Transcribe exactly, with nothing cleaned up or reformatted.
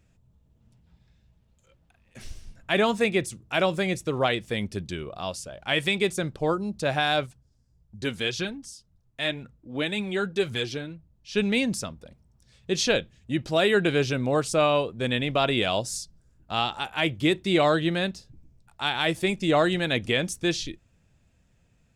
I don't think it's I don't think it's the right thing to do, I'll say. I think it's important to have divisions, and winning your division should mean something. It should. You play your division more so than anybody else. Uh, I, I get the argument. I, I think the argument against this